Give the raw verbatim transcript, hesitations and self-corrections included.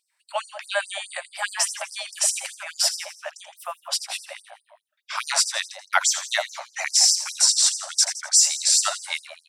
Grundlæggende, at vi har en strategi, der sikrer os en værdi for vores studerende. Har jeg slet aktuelt på plads, så skal man sige sådan en